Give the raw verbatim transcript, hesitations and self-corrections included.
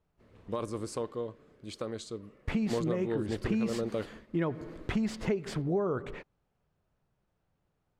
Bardzo wysoko, gdzieś tam jeszcze można było w niektórych elementach. You know, peace takes work.